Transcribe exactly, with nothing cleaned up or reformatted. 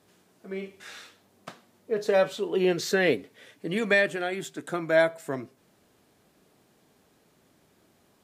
I mean, it's absolutely insane. Can you imagine, I used to come back from